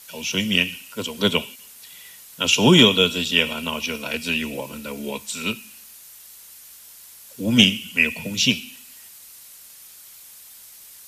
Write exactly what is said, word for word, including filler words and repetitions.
搞睡眠，各种各种。那所有的这些烦恼就来自于我们的我执、无明，没有空性。